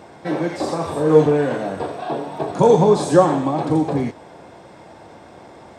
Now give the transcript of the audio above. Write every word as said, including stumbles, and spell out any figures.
Good stuff right over there. Co-host drum, Marco P.